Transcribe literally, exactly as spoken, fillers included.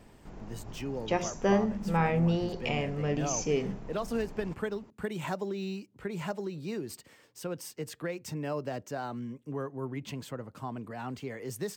this jewel Justin, Marnie, and Melisine. It also has been pretty, pretty heavily, pretty heavily used. So it's it's great to know that um, we're we're reaching sort of a common ground here. Is this